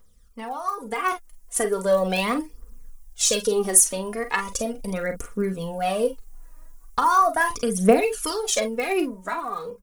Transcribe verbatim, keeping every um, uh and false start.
"Now all that," said the little man, shaking his finger at him in a reproving way, "all that is very foolish and very wrong.